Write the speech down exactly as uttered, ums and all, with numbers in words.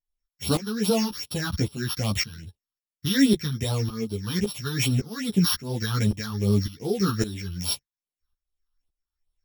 From the results, tap the first option. Here you can download the latest version, or you can scroll down and download the older versions.